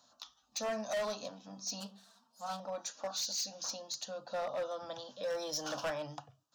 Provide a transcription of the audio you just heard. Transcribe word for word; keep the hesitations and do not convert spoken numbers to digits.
During early infancy, language processing seems to occur over many areas in the brain.